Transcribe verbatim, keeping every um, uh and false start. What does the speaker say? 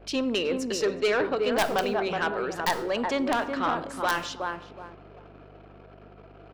team needs. Team so needs. they're so hooking they're up money rehabbers at linkedin dot com slash